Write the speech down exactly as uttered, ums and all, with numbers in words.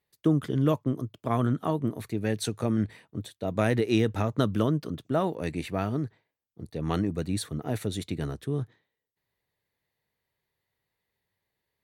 dunklen Locken und braunen Augen auf die Welt zu kommen, und da beide Ehepartner blond und blauäugig waren und der Mann überdies von eifersüchtiger Natur,